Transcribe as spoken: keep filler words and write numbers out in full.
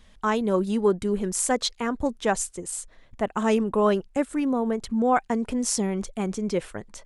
I know you will do him such ample justice that I am growing every moment more unconcerned and indifferent.